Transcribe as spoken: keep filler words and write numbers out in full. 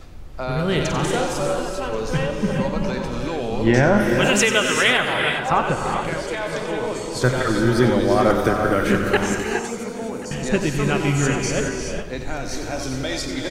Uh, really a toss-up? Yeah. What does it say about the Ram? Toss-up. Except they're losing a lot of their production. Said they do not be very good. It has, has an amazing